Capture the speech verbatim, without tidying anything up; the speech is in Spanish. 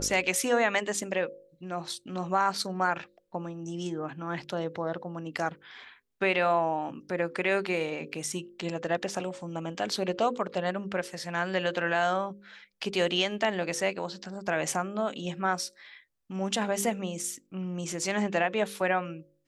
O sea que sí, obviamente siempre nos, nos va a sumar como individuos, ¿no? Esto de poder comunicar. Pero, pero creo que, que sí, que la terapia es algo fundamental, sobre todo por tener un profesional del otro lado que te orienta en lo que sea que vos estás atravesando. Y es más, muchas veces mis, mis sesiones de terapia fueron